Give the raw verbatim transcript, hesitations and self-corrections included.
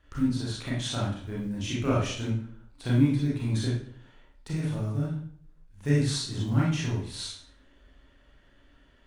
Princess catched sight of him, then she blushed, and, turning to the king, said, "Dear father, this is my choice.